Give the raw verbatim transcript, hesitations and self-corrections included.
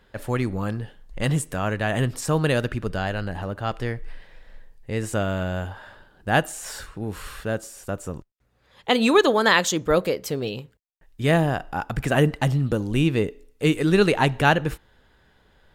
At forty-one, and his daughter died, and so many other people died on that helicopter. Is uh, that's oof, that's that's a. And you were the one that actually broke it to me. Yeah, uh, because I didn't I didn't believe it. It, it literally, I got it before.